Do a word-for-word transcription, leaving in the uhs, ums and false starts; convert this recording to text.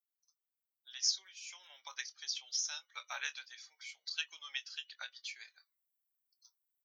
Les solutions n'ont pas d'expression simple à l'aide des fonctions trigonométriques habituelles.